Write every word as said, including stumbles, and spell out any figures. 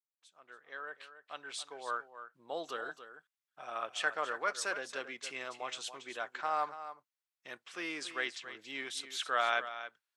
under Eric underscore Mulder. Uh, check out our website at W T M watch this movie dot com. And please rate and review, subscribe.